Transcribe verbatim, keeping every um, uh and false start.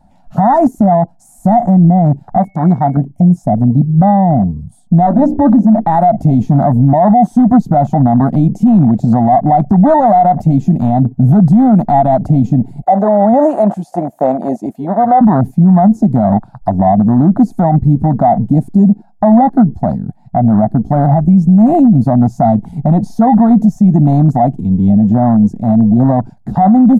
High sale set in May of three hundred seventy bones. Now, this book is an adaptation of Marvel Super Special number eighteen, which is a lot like the Willow adaptation and the Dune adaptation. And the really interesting thing is, if you remember a few months ago, a lot of the Lucasfilm people got gifted a record player. And the record player had these names on the side. And it's so great to see the names like Indiana Jones and Willow coming to